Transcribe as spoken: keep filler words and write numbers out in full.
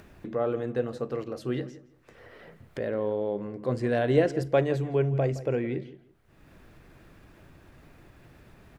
y probablemente nosotros las suyas. Pero, ¿considerarías que España es un buen país para vivir?